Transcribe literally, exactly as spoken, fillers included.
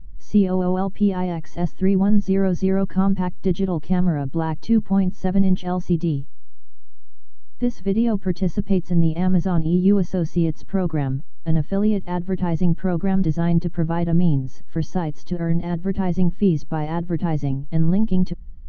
COOLPIX S three one zero zero Compact Digital Camera Black two point seven inch L C D. This video participates in the Amazon E U Associates Program, an affiliate advertising program designed to provide a means for sites to earn advertising fees by advertising and linking to